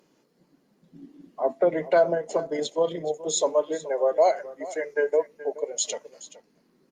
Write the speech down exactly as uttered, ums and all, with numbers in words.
After retirement from baseball, he moved to Summerlin, Nevada and befriended a poker instructor.